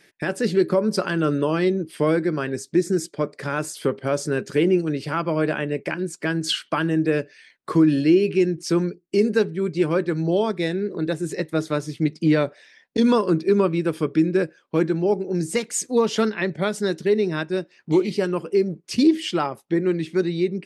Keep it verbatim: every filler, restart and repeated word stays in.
Herzlich willkommen zu einer neuen Folge meines Business Podcasts für Personal Training und ich habe heute eine ganz, ganz spannende Kollegin zum Interview, die heute Morgen, und das ist etwas, was ich mit ihr immer und immer wieder verbinde, heute Morgen um sechs Uhr schon ein Personal Training hatte, wo ich ja noch im Tiefschlaf bin und ich würde jeden